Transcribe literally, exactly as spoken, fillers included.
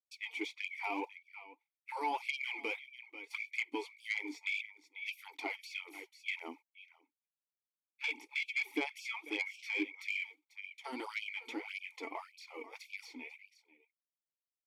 It's interesting how how we're all human, but but some people's brains need different types of, you know, you know, need, need to be fed something to, to, to turn around and turn it into art. So that's fascinating.